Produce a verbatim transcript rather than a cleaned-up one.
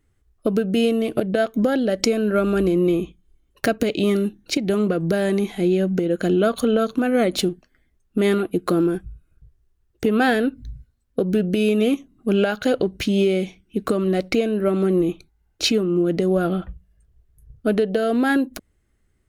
Obibini odok bot latin romo nini, ka pe in ci dong babani aye obedo ka lokolok maraco meno i koma. Pi man, obibini olokke opye i kom latin romo ni ci omwode woko. Odede man